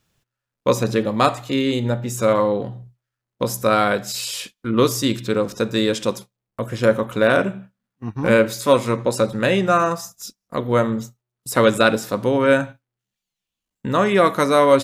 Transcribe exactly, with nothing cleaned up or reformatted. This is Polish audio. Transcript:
postać jego matki, napisał postać Lucy, którą wtedy jeszcze określał jako Claire. Mhm. Stworzył postać Maina, ogółem cały zarys fabuły. No i okazało